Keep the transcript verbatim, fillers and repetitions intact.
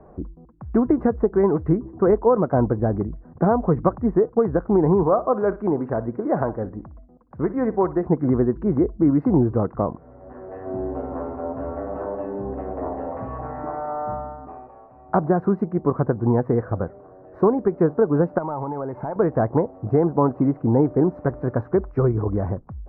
टूटी छत से क्रेन उठी तो एक और मकान पर जा गिरी। तमाम खुशबख्ती से कोई जख्मी नहीं हुआ और लड़की ने भी शादी के लिए हाँ कर दी। वीडियो रिपोर्ट देखने के लिए विजिट कीजिए B B C news dot com. अब जासूसी की पुरखतर दुनिया से एक खबर। सोनी पिक्चर्स पर गुज़श्ता माह होने वाले साइबर अटैक में जेम्स बॉन्ड सीरीज की नई फिल्म स्पेक्टर का स्क्रिप्ट चोरी हो गया है।